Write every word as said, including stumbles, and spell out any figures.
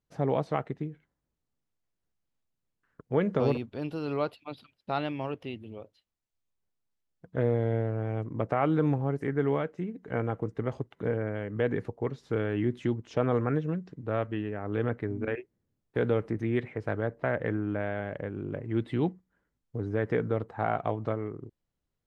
اسهل واسرع كتير. وانت برضه؟ طيب انت دلوقتي مثلا بتتعلم مهارة ايه دلوقتي؟ أه بتعلم مهارة ايه دلوقتي؟ انا كنت باخد أه بادئ في كورس آه، يوتيوب شانل مانجمنت. ده بيعلمك مم. ازاي تقدر تدير حسابات ال- اليوتيوب، وازاي تقدر تحقق افضل